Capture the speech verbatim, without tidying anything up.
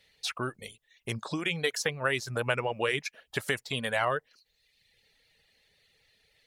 scrutiny, including Nixon raising the minimum wage to fifteen an hour.